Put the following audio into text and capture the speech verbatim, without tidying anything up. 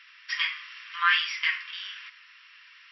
ten. My is empty.